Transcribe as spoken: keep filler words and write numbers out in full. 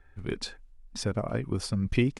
it, said I, with some pique.